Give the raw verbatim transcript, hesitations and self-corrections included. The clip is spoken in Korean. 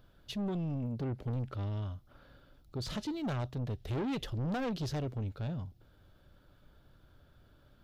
신문들 보니까 그 사진이 나왔던데 대회 전날 기사를 보니까요.